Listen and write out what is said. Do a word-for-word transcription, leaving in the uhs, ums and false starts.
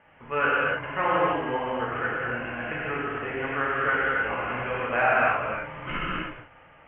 But it's probably a little low number of trips, and I think there was a big number of trips, so I'm going to go with that.